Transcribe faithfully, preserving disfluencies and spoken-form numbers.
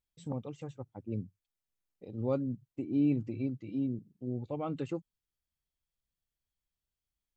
وما تقولش اشرف حكيمي. الواد تقيل تقيل تقيل. وطبعا انت شفت